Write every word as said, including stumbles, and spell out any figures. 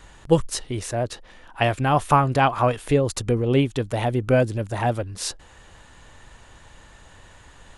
But, he said, I have now found out how it feels to be relieved of the heavy burden of the heavens.